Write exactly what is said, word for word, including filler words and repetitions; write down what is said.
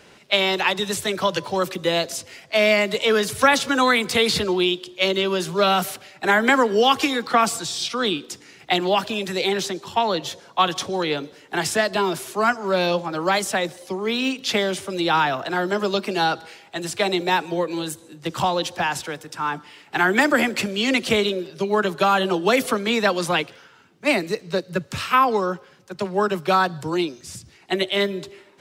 And I did this thing called the Corps of Cadets. And it was freshman orientation week, and it was rough. And I remember walking across the street and walking into the Anderson College auditorium. And I sat down in the front row on the right side, three chairs from the aisle. And I remember looking up, and this guy named Matt Morton was the college pastor at the time. And I remember him communicating the word of God in a way for me that was like, man, the, the, the power that the word of God brings. And, and